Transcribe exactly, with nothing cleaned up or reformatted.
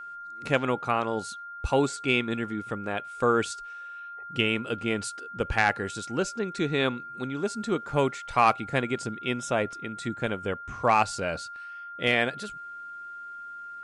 Kevin O'Connell's post-game interview from that first game against the Packers. Just listening to him, when you listen to a coach talk, you kind of get some insights into kind of their process. And just